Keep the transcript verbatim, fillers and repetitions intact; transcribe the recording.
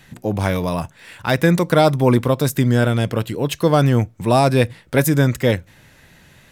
obhajovala. Aj tentokrát boli protesty mierené proti očkovaniu, vláde, prezidentke